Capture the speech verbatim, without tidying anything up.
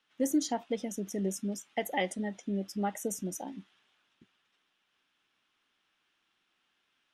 Wissenschaftlicher Sozialismus als Alternative zum Marxismus ein.